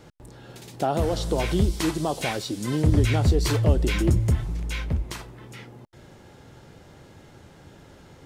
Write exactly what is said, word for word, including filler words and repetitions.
大家好，我是大基，你今麦看的是《New York 那些事二点零》。